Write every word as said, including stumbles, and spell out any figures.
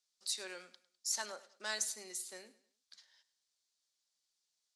Atıyorum sen Mersinlisin.